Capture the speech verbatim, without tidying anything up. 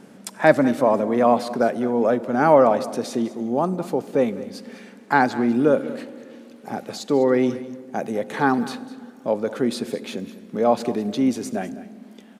Heavenly Father, we ask that you will open our eyes to see wonderful things as we look at the story, at the account of the crucifixion. We ask it in Jesus' name.